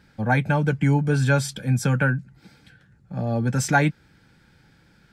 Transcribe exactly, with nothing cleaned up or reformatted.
Right now the tube is just inserted uh, with a slight